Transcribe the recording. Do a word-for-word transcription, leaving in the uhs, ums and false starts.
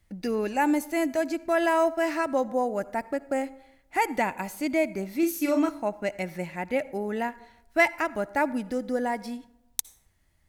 Do lãmesẽdɔdzikpɔlawo ƒe habɔbɔ wɔ takpekpe heda asi ɖe ɖevi siwo mexɔ ƒe eve haɖe o la ƒe abɔtaguidodo la dzi.